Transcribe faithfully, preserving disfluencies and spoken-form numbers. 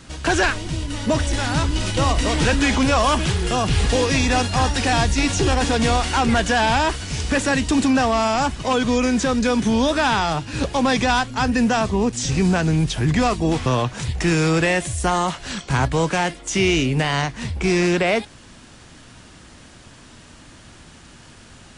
가자! 먹지마! 어, 어, 랩도 있군요. 어, 어, 이런 어떡하지? 치마가 전혀 안 맞아. 뱃살이 퉁퉁 나와. 얼굴은 점점 부어가. 오마이갓, 안 된다고. 지금 나는 절규하고. 어, 그랬어. 바보같지, 나. 그랬